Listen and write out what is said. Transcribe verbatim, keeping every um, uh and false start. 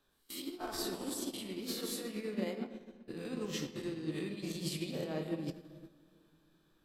finit par se constituer sur ce lieu même, euh, donc, de deux mille dix-huit à deux mille